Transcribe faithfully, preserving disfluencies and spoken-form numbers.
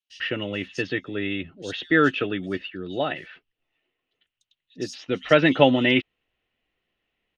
emotionally, physically, or spiritually with your life. It's the present culmination